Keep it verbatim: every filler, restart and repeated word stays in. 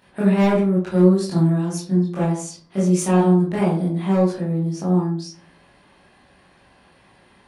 Her head reposed on her husband's breast as he sat on the bed and held her in his arms.